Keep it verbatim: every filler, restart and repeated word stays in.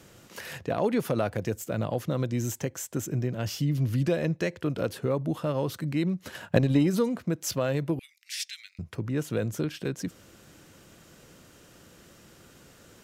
Der Audioverlag hat jetzt eine Aufnahme dieses Textes in den Archiven wiederentdeckt und als Hörbuch herausgegeben. Eine Lesung mit zwei berühmten Stimmen. Tobias Wenzel stellt sie vor.